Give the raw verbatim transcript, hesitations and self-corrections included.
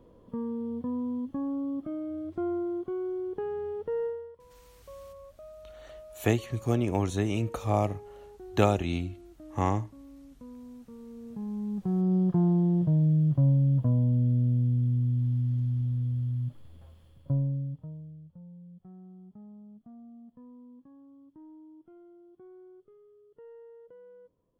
فکر میکنی عرضه این کار داری؟ ها؟